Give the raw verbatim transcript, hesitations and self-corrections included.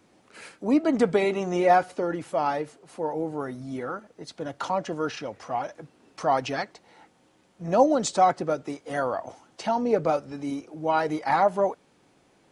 We've been debating the F thirty-five for over a year. It's been a controversial pro project. No one's talked about the Arrow. Tell me about the, the why the Avro